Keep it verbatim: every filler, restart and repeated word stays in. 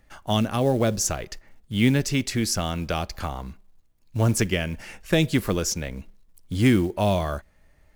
on our website, unity tucson dot com. Once again, thank you for listening. You are